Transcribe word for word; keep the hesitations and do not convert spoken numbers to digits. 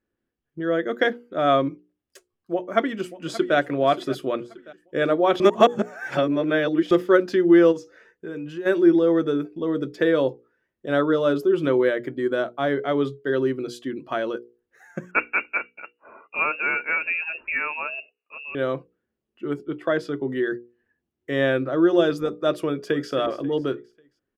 And you're like, okay, um, well, how about you just, just sit back and watch this one? And I watched the, and then I loose the front two wheels and gently lower the lower the tail. And I realized there's no way I could do that. I, I was barely even a student pilot. You know, with the tricycle gear. And I realized that that's when it takes uh, a little bit